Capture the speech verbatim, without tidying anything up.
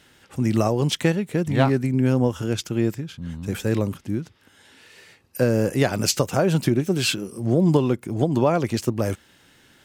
van die Laurenskerk, hè, die, ja. die nu helemaal gerestaureerd is. Mm-hmm. Het heeft heel lang geduurd. Uh, ja, en het stadhuis natuurlijk, dat is wonderlijk, wonderbaarlijk is, dat blijft